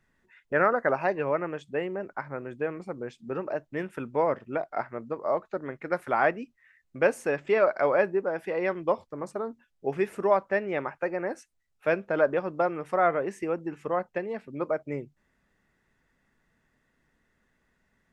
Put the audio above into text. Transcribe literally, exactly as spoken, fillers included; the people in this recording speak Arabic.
يعني اقول لك على حاجه، هو انا مش دايما، احنا مش دايما مثلا مش بنبقى اتنين في البار، لا احنا بنبقى اكتر من كده في العادي. بس في اوقات بيبقى في ايام ضغط مثلا، وفي فروع تانية محتاجه ناس، فانت لا بياخد بقى من الفرع الرئيسي يودي الفروع التانية، فبنبقى اتنين.